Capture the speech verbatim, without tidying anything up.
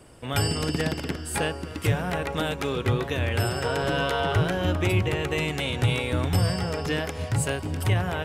ಮನುಜ ಸತ್ಯಾತ್ಮ ಗುರುಗಳ ಬಿಡದೆ ನೆನೆಯೋ ಮನುಜ ಸತ್ಯ